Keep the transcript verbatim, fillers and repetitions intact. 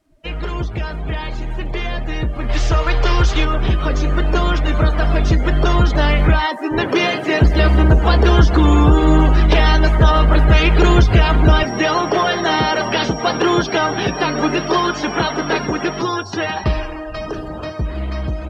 Игрушка спрячется беды под дешевой тушью. Хочет быть нужной, просто хочет быть нужной. Фразы на ветер, слезы на подушку. И она снова просто игрушка. Вновь сделал больно, расскажет подружкам. Так будет лучше, правда, так будет лучше.